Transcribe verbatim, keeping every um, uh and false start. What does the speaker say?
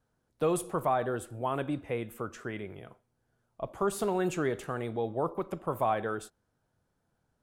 Those providers want to be paid for treating you. A personal injury attorney will work with the providers